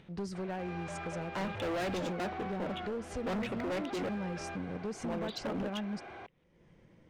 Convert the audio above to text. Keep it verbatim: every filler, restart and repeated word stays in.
дозволяє їй сказати, що я досі не знаю, чи вона існує, досі не бачила реальності.